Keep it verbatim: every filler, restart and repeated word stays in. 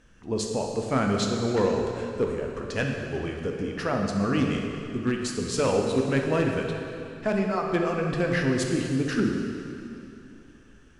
was thought the finest in the world, though he had pretended to believe that the Transmarini, the Greeks themselves, would make light of it, had he not been unintentionally speaking the truth.